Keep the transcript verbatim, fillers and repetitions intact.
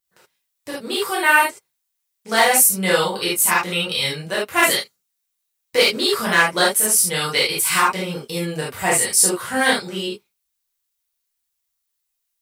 The میکند, let us know it's happening in the present. But میکند lets us know that it's happening in the present. So currently,